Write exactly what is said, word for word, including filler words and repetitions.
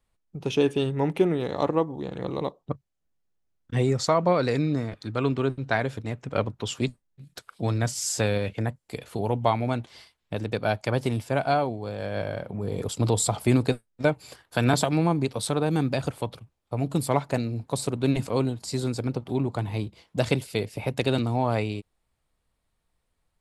انت شايف ايه؟ ممكن يقرب يعني ولا لا؟ هي صعبة لأن البالون دور أنت عارف إن هي بتبقى بالتصويت، والناس آه، هناك في أوروبا عموما اللي بيبقى كباتن الفرقة و... واسمه ده والصحفيين وكده، فالناس عموما بيتأثروا دايما بآخر فترة. فممكن صلاح كان مكسر الدنيا في أول السيزون زي ما أنت بتقول، وكان هي داخل في في حتة كده إن هو هي